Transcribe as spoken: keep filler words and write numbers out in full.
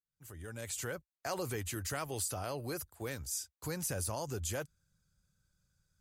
For your next trip, elevate your travel style with Quince. Quince has all the jet